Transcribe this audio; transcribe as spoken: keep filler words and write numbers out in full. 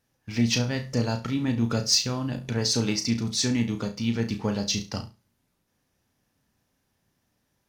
Ricevette la prima educazione presso le istituzioni educative di quella città.